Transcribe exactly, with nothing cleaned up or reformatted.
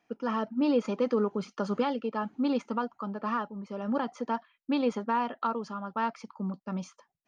Jutt läheb, milliseid edulugusid tasub jälgida, milliste valdkondade hääbumise üle muretseda, millised väärarusaamad vajaksid kummutamist.